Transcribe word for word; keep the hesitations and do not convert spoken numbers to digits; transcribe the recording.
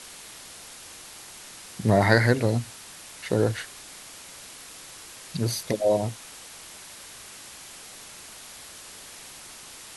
ما حاجة حلوة يعني. مش حاجة وحشة. بس طبعا.